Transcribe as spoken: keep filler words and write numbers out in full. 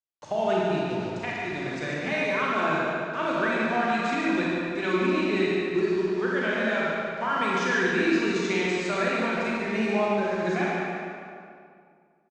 calling people, texting them, and saying, "Hey, I'm a I'm a Green Party too, but you know, we need to we, we're going to end up harming Sherry Beasley's chances. So hey, you want to take your name off the gazette?"